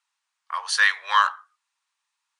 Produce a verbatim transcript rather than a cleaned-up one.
I would say weren't